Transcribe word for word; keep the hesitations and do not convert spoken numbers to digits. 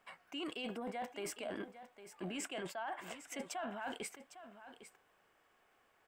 तीन एक दो हजार तेईस के बीस के अनुसार शिक्षा विभाग शिक्षा विभाग